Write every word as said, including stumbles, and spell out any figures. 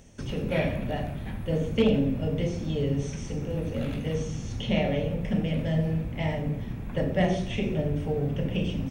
To them that the theme of this year's symposium is caring, commitment, and the best treatment for the patients.